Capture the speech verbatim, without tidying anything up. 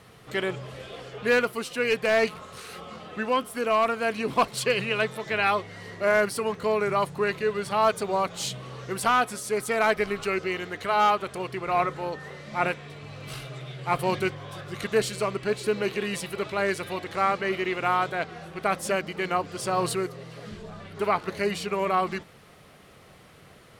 Getting nearly frustrated there. We wanted it on, and then you watch it and you're like, fucking hell. Um, someone called it off quick. It was hard to watch. It was hard to sit in. I didn't enjoy being in the crowd. I thought they were horrible. And it, I thought that the conditions on the pitch didn't make it easy for the players. I thought the crowd made it even harder. But that said, they didn't help themselves with the application or how they